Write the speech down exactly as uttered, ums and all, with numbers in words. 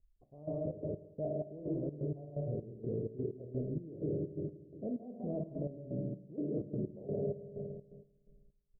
uh, that ordinary taxpayers go through every year. And that's not to mention richer people